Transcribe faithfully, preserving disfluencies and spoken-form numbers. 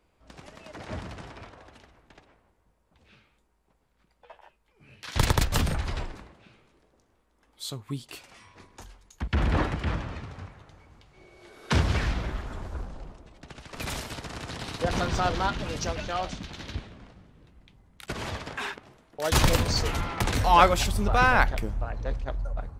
So weak. Left hand side of the map in the junkyard. Why did you go to see? Oh, I got shot in the back. Don't cap the back. Don't cap the back.